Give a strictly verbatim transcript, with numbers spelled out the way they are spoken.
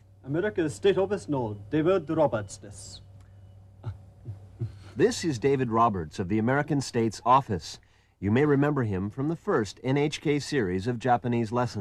America's state office? No, David Roberts this. This is David Roberts of the American States Office. You may remember him from the first N H K series of Japanese lessons.